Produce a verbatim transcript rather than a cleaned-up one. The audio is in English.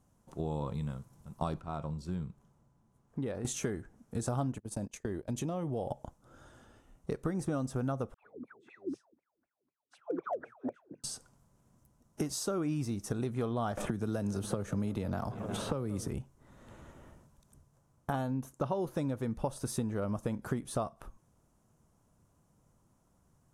or, you know, an iPad on Zoom. Yeah, it's true. It's one hundred percent true. And do you know what? It brings me on to another point. It's so easy to live your life through the lens of social media now. It's so easy. And the whole thing of imposter syndrome, I think, creeps up